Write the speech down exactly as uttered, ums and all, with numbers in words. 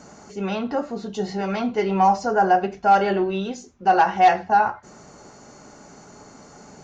Il rivestimento fu successivamente rimosso dalla Victoria Louise, dalla Hertha